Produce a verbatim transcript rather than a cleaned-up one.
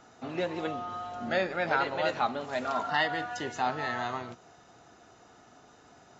เรื่องที่มันไม่ไม่ถามไม่ได้ถามเรื่องภายนอกใครไปจีบสาวที่ไหนมาบ้าง